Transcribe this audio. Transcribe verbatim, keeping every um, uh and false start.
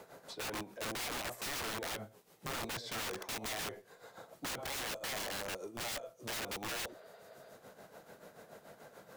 and, and now my feeling, I don't necessarily call my, my palate uh, that, that of a malt.